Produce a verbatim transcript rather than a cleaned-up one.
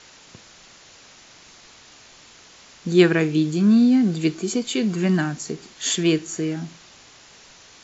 Евровидение две тысячи двенадцать, Швеция.